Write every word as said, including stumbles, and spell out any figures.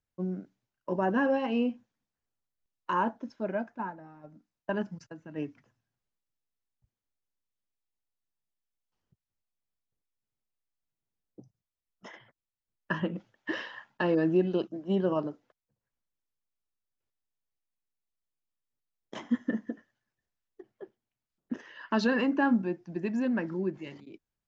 أم- وبعدها بقى ايه، قعدت اتفرجت على ثلاث مسلسلات. ايوه، دي ال- دي الغلط. عشان انت بت- بتبذل مجهود يعني.